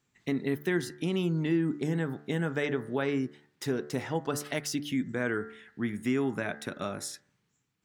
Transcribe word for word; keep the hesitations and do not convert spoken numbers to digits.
And if there's any new innov- innovative way to, to help us execute better, reveal that to us.